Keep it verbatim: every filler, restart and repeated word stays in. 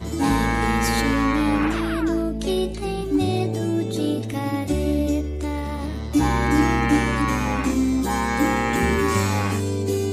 Este menino que tem medo de careta.